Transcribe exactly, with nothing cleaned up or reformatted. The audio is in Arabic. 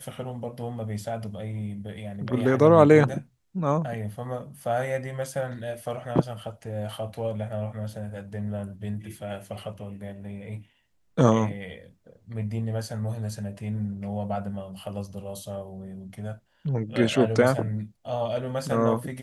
فاكرهم برضه هم بيساعدوا بأي ب- يعني بأي باللي حاجة يقدروا عليه. موجودة. اه. أيوة، فما فهي دي مثلا، فروحنا مثلا خدت خطوة اللي احنا رحنا مثلا اتقدمنا للبنت، ف- فالخطوة الجاية اللي هي ايه، اه. إيه، مديني مثلا مهلة سنتين، ان هو بعد ما نخلص دراسة و- وكده. الجيش قالوا وبتاع. مثلا اه قالوا مثلا لو اه. في